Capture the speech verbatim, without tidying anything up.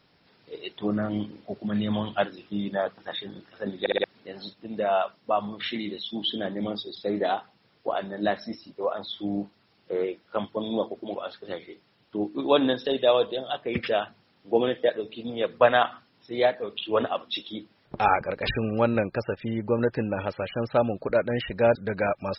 tonan ko kuma neman arziki na kasashen kasar Nijar yanzu tunda ba mun shiri da su suna neman sosai da wa'annan lasisi da wa'ansu kamfanuwa ko kuma wa'ansu kasashe. To wannan saidawa da in aka yi ta gwamnati ya ɗauki niyyar bana sai ya ɗauki wani abu ciki. A ƙarƙashin wannan kasafi gwamnatin na hasashen samun kuɗaɗen shiga daga masu